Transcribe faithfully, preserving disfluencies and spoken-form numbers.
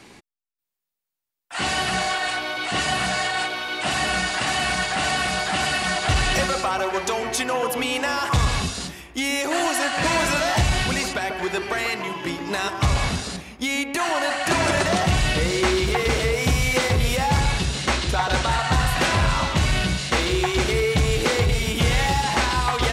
Everybody, well, don't you know it's me now? Yeah, who is it, who is it? Well, he's back with a brand new beat now. Yeah, doing it, doing it. Hey, hey, hey, hey, yeah. Try to buy my style. Hey, hey, hey, yeah.